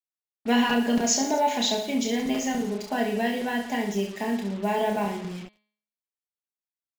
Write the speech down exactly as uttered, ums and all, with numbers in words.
bahabwa amasomo abafasha kwinjira neza mu butwari bari batangiye kandi ubu barabanye